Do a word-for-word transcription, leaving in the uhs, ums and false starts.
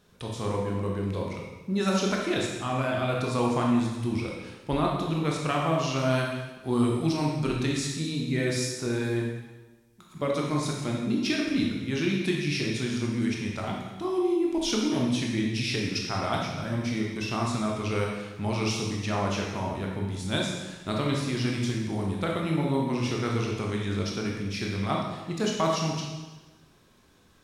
to, co robią, robią dobrze. Nie zawsze tak jest, ale, ale to zaufanie jest duże. Ponadto druga sprawa, że Urząd Brytyjski jest bardzo konsekwentny i cierpliwy. Jeżeli ty dzisiaj coś zrobiłeś nie tak, to oni nie potrzebują ciebie dzisiaj już karać, dają ci jakby szansę na to, że możesz sobie działać jako, jako biznes. Natomiast jeżeli coś było nie tak, oni mogą, może się okazać, że to wyjdzie za cztery, pięć, siedem lat i też patrzą, czy